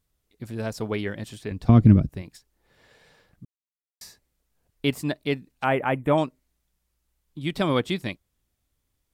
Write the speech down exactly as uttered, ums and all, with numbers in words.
if that's the way you're interested in talking about things. It's it. I I don't. You tell me what you think.